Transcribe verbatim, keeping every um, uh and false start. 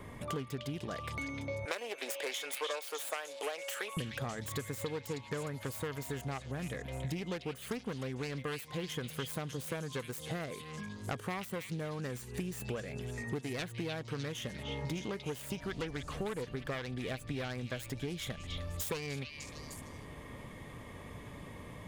to Dietlich. Many of these patients would also sign blank treatment cards to facilitate billing for services not rendered. Dietlich would frequently reimburse patients for some percentage of this pay, a process known as fee splitting. With the F B I permission, Dietlich was secretly recorded regarding the F B I investigation, saying,